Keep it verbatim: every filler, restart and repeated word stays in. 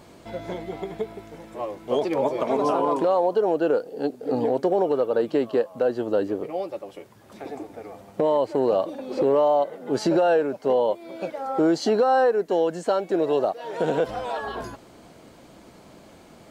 持ってる持ってる持てる持てる、うん、男の子だからいけいけ、大丈夫大丈夫。ああそうだ、そらウシガエルとウシガエルとおじさんっていうのどうだ